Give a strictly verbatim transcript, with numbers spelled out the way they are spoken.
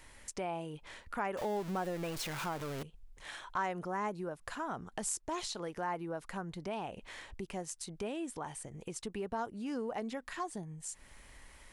"Stay," cried Old Mother Nature heartily. "I am glad you have come, especially glad you have come today, because today's lesson is to be about you and your cousins."